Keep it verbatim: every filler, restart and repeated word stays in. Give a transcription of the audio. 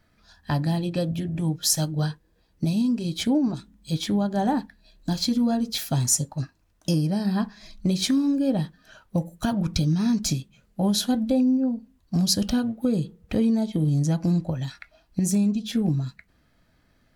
agaali gajjudde obusagwa naye ng'ekyuma ekiwagala nga kiri wali kifanseko era ne kyongera okukagutema nti oswadde nnyo musota gwe tolina ky'oyinza kunkola nze ndi kyuma.